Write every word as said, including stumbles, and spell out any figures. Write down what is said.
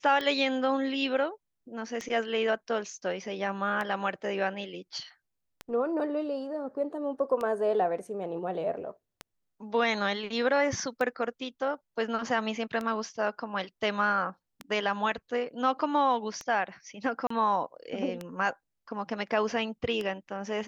Estaba leyendo un libro, no sé si has leído a Tolstoy, se llama La muerte de Iván Ilich. No, no lo he leído. Cuéntame un poco más de él, a ver si me animo a leerlo. Bueno, el libro es súper cortito, pues no sé, a mí siempre me ha gustado como el tema de la muerte, no como gustar, sino como, eh, ma- como que me causa intriga. Entonces,